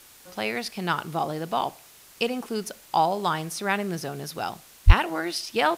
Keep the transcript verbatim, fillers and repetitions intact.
Players cannot volley the ball. It includes all lines surrounding the zone as well. At worst, yell